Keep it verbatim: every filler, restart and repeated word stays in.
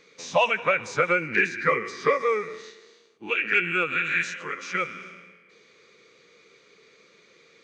Sonic Man seven Discord servers. Link in the description.